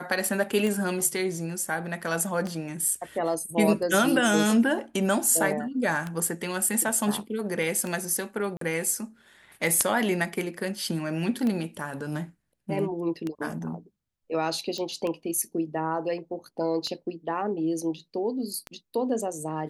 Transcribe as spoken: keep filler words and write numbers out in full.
parecendo aqueles hamsterzinhos, sabe? Naquelas rodinhas. Aquelas Que anda, rodazitas. anda e não sai do É, lugar. Você tem uma sensação de exato. progresso, mas o seu progresso é só ali naquele cantinho. É muito limitado, né? É Muito muito limitado. limitado. Eu acho que a gente tem que ter esse cuidado, é importante, é cuidar mesmo de todos, de todas as áreas.